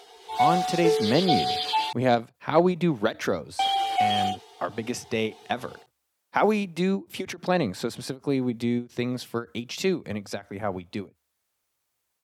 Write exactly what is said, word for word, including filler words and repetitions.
On today's menu, we have how we do retros and our biggest day ever. How we do future planning. So specifically, we do things for H two and exactly how we do it.